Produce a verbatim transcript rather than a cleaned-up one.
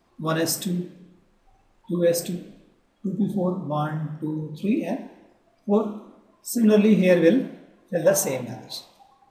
one S two, two S two, two P four, one, two, three and four. Similarly here we'll fill the same values.